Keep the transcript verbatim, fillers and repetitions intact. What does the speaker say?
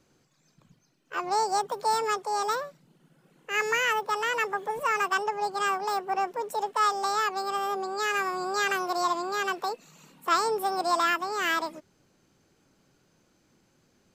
அவே ஏத்துக்கவே மாட்டியல. ஆமா அதுக்கெல்லாம் நம்ம புதுசா அவனை கண்டுபிடிக்கணும். அதுக்குள்ள ஒரு பூச்சி இருக்கா இல்லையா அப்படிங்கிறது விஞ்ஞானம் விஞ்ஞானங்கிறியல விஞ்ஞானத்தை சயின்ஸுங்கிறியல அதையும் யாருக்கு